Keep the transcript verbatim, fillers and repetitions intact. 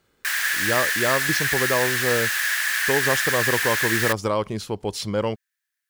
Ja, ja by som povedal, že to za štrnásť rokov, ako vyzerá zdravotníctvo pod Smerom,